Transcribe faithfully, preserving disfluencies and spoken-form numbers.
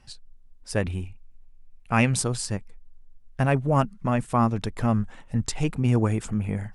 said he. "I am so sick, and I want my father to come and take me away from here."